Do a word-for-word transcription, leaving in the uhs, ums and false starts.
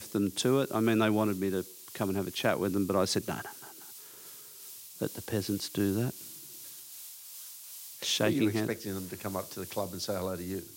them to it. I mean, they wanted me to come and have a chat with them, but I said, no, no, no, no. Let the peasants do that. Shaking hands. Were you expecting them to come up to the club and say hello to you?